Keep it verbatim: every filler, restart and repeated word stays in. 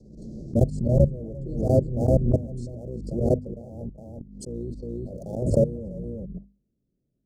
Next morning, there were two thousand dollars scattered throughout the palm trees, trees, and all